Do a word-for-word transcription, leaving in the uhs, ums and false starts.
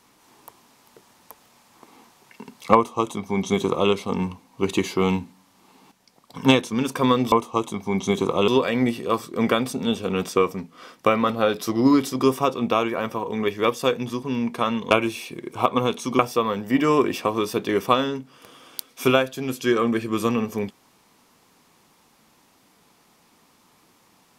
Aber trotzdem funktioniert das alles schon richtig schön. Ne, zumindest kann man so, trotzdem funktioniert das alles so eigentlich auf, im ganzen Internet surfen, weil man halt zu Google Zugriff hat und dadurch einfach irgendwelche Webseiten suchen kann. Und dadurch hat man halt Zugriff. Das war mein Video, ich hoffe es hat dir gefallen. Vielleicht findest du hier irgendwelche besonderen Funktionen.